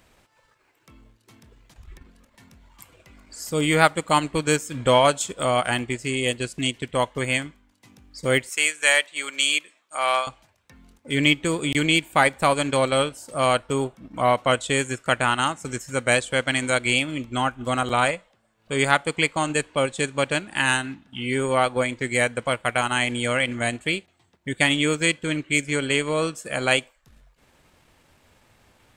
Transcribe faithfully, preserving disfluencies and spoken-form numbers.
So you have to come to this Dodge uh, N P C and just need to talk to him. So it says that you need uh, you need to you need five thousand dollars uh, to uh, purchase this katana. So this is the best weapon in the game, not gonna lie. So you have to click on this purchase button and you are going to get the katana in your inventory. You can use it to increase your levels, uh, like